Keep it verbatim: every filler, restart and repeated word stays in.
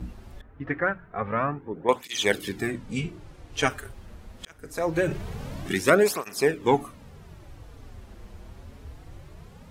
И така Авраам подготви жертвите и чака. Чака цял ден. При зале слънце Бог